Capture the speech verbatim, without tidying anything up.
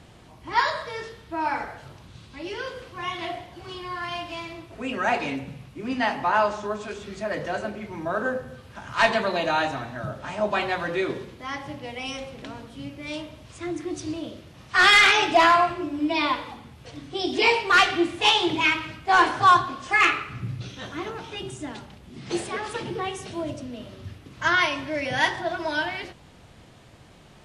Health is first. Are you a friend of Queen Regan? Queen Regan? You mean that vile sorceress who's had a dozen people murdered? I've never laid eyes on her. I hope I never do. That's a good answer, don't you think? Sounds good to me. I don't know. He just might be saying that so I fall off the track. I don't think so. He sounds like a nice boy to me. I agree. Let's let him water his